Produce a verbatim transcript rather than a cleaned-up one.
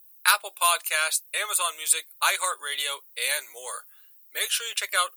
Apple Podcasts, Amazon Music, iHeartRadio, and more. Make sure you check out